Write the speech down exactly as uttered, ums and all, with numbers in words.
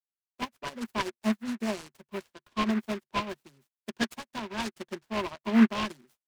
That's why we fight every day to push for common sense policies to protect our right to control our own bodies